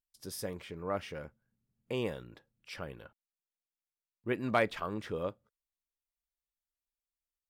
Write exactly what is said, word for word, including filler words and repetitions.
to sanction Russia and China. Written by Chang Che.